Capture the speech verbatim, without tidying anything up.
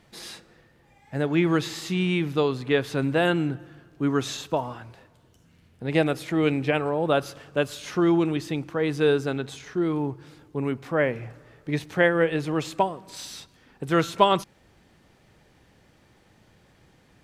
and that we receive those gifts, and then we respond. And again, that's true in general. That's, that's true when we sing praises, and it's true when we pray. Because prayer is a response. It's a response.